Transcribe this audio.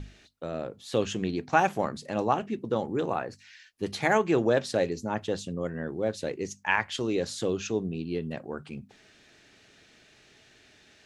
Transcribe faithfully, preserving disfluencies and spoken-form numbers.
uh, social media platforms. And a lot of people don't realize the Tarot Guild website is not just an ordinary website. It's actually a social media networking